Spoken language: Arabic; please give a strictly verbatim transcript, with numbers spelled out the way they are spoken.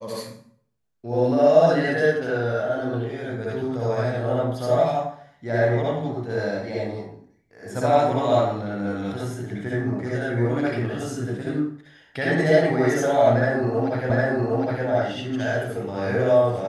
اصلا. والله دي ديت آه، انا من غيرك بتوته وهاني، وانا بصراحه يعني برضه كنت آه، يعني سمعت برضه عن ال- قصه الفيلم وكده، بيقول لك ان قصه الفيلم كانت يعني كويسه نوعا ما، وان هم كمان وان هم كانوا عايشين مش عارف في القاهره.